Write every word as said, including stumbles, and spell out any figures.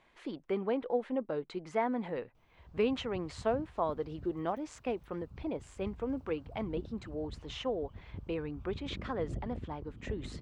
feet, then went off in a boat to examine her, venturing so far that he could not escape from the pinnace sent from the brig and making towards the shore, bearing British colours and a flag of truce.